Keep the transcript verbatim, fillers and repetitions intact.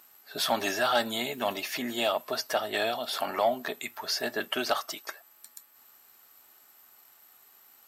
Ce sont des araignées dont les filières postérieures sont longues et possèdent deux articles.